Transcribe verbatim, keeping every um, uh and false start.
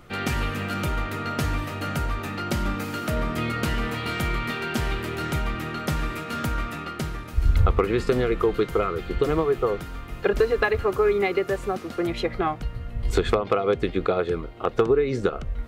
A proč byste měli koupit právě tuto nemovitost? Protože tady v okolí najdete snad úplně všechno. Což vám právě teď ukážeme. A to bude jízda.